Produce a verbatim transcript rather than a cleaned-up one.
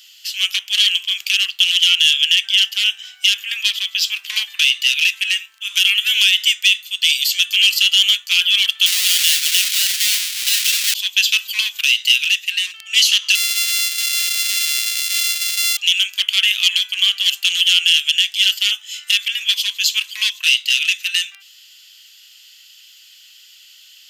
उसमें कपूर अनुपम खेर और तनुजा ने अभिनय किया था। यह फिल्म बॉक्स ऑफिस पर फ्लॉप रही थी। अगली फिल्म बिरानवे में आई थी बेखुदी। इसमें कमल सदाना, काजोल और तनुजा बॉक्स ऑफिस पर फ्लॉप रही थी। अगली फिल्म उन्नीस सौ नीलम कोठारी, आलोकनाथ और तनुजा ने अभिनय किया था। यह फिल्म बॉक्स ऑफिस पर फ्लॉप रही थी। अगली फिल्म